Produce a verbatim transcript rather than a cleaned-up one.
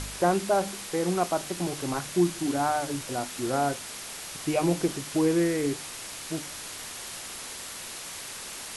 cantas ser una parte como que más cultural de la ciudad. Digamos que tú puedes